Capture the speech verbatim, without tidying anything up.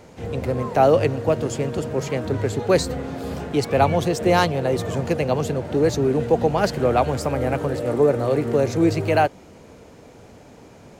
incrementado en un cuatrocientos por ciento el presupuesto. Y esperamos este año, en la discusión que tengamos en octubre, subir un poco más, que lo hablamos esta mañana con el señor gobernador, y poder subir siquiera